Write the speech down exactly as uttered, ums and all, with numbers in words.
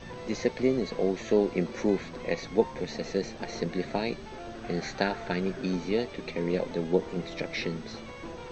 Discipline is also improved as work processes are simplified and staff find it easier to carry out the work instructions.